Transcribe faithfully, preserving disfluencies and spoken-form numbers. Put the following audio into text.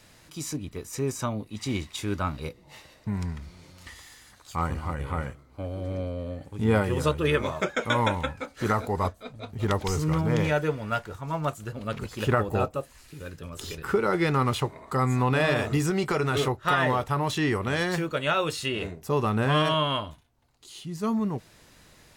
きすぎて生産を一時中断へ、うん、はいはいはい。おいやいや餃子といえば、うん、平子だ平子ですからね。宇都宮でもなく浜松でもなく平子だったって言われてますけれど、キクラゲのあの食感のね、うん、リズミカルな食感は楽しいよね、はい、中華に合うし、うん、そうだね、うん、刻むの